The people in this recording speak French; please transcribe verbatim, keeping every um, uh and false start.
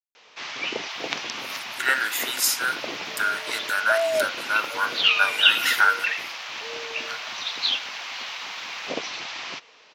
Il est le fils de Yedana Isabella von Bayerischagen.